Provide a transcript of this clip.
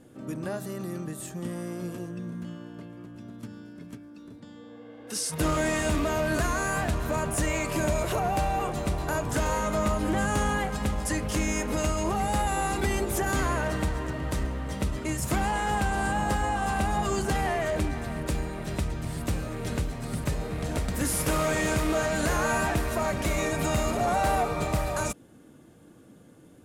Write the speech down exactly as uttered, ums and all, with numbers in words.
with nothing in between. The story of my life, I take her home, I drive all night to keep her warm in time. It's frozen. The story of my life, I give her hope.